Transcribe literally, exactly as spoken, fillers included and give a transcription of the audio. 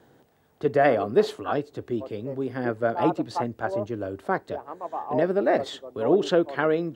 Today on this flight to Peking we have uh, eighty percent passenger load factor. Nevertheless, we're also carrying